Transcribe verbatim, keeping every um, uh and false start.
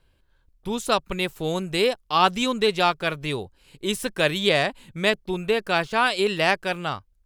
तुस अपने फोन दे आदी होंदे जा करदे ओ इस करियै में तुं'दे कशा एह् लै करनां।